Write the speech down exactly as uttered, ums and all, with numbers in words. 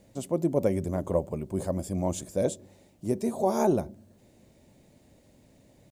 σας πω τίποτα για την Ακρόπολη που είχαμε θυμώσει χθες, γιατί έχω άλλα.